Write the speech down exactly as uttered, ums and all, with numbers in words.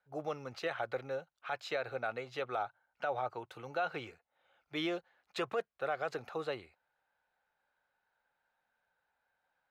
गुबुन मोनसे हादोरनो हाथियार होनानै जेब्ला दावहाखौ थुलुंगा होयो, बेयो जोबोद रागा जोंथाव जायो।